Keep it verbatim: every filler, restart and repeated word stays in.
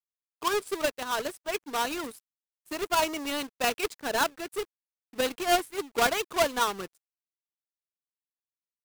کل صورت حالس پہ مایوس صرف آئی میٲنۍ پیکج خراب گٔژھتھ بلکہ ٲس یہِ گۄڈے کھولنہٕ آمٕژ۔